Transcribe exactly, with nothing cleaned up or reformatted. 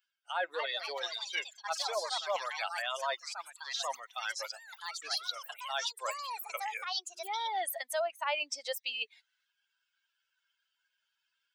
I really enjoy these too. I'm still a summer guy. I like the summertime, but this is a nice break. Yes, and so exciting to just be